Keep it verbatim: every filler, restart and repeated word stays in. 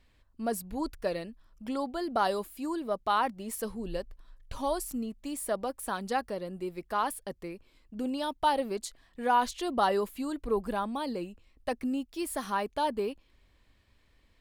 ਮਜ਼ਬੂਤਕਰਨ global biofuel ਵਪਾਰ ਦੀ ਸਹੂਲਤ, ਠੋਸ ਨੀਤੀ ਸਬਕ ਸਾਂਝਾ ਕਰਨ ਦੇ ਵਿਕਾਸ ਅਤੇ ਦੁਨੀਆ ਭਰ ਵਿੱਚ ਰਾਸ਼ਟਰੀ ਬਾਇਓਫਿਊਲ ਪ੍ਰੋਗਰਾਮਾਂ ਲਈ ਤਕਨੀਕੀ ਸਹਾਇਤਾ ਦੇ